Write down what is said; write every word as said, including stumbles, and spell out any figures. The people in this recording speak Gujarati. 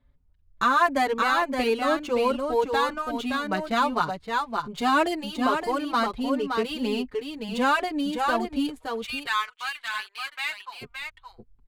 આ દરમિયાન પેલો ચોર પોતાનો જીવ બચાવવા ઝાડની બખોલમાંથી નીકળીને ઝાડની સૌથી ઊંચી ડાળ પર જઈને બેઠો.